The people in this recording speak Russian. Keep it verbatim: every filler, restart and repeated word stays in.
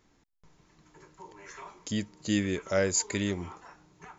кид тиви айс крим